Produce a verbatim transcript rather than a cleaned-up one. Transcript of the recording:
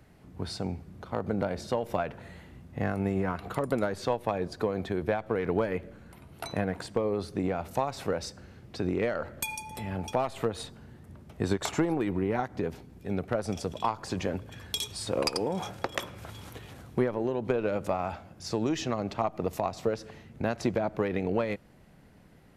with some carbon disulfide. And the uh, carbon disulfide is going to evaporate away and expose the uh, phosphorus to the air. And phosphorus is extremely reactive in the presence of oxygen. So we have a little bit of uh, solution on top of the phosphorus, and that's evaporating away.